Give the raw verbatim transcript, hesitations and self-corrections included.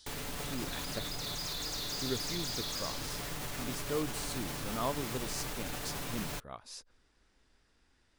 He accepted. He refused the cross, and bestowed sous on all the little scamps who came across.